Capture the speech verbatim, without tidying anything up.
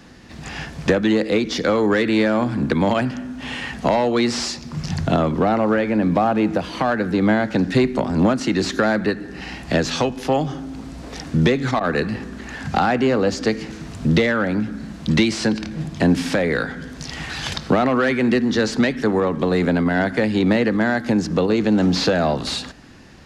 W H O Radio in Des Moines. Always, uh, Ronald Reagan embodied the heart of the American people. And once he described it as hopeful, big-hearted, idealistic, daring, decent, and fair. Ronald Reagan didn't just make the world believe in America, he made Americans believe in themselves.